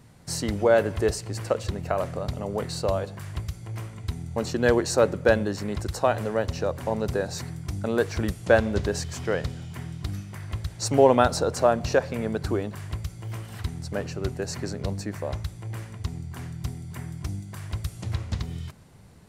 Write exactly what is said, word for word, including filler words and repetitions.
See where the disc is touching the caliper and on which side. Once you know which side the bend is, you need to tighten the wrench up on the disc and literally bend the disc straight. Small amounts at a time, checking in between to make sure the disc isn't gone too far.